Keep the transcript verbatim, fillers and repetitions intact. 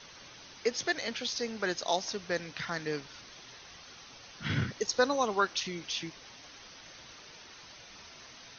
It's been interesting, but it's also been kind of it's been a lot of work to to